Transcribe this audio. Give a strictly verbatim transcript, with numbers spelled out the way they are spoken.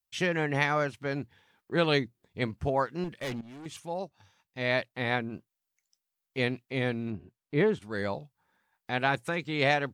and how it's been really important and useful and, and in in Israel. And I think he had a